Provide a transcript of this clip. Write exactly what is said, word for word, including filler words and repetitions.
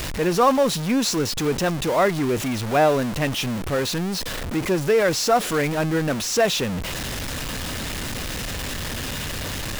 It is almost useless to attempt to argue with these well-intentioned persons, because they are suffering under an obsession